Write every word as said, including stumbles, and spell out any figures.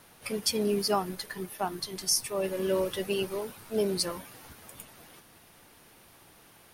continues on to confront and destroy the Lord of Evil, Nimzo.